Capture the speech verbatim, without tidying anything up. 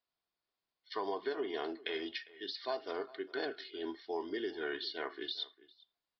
From a very young age his father prepared him for military service.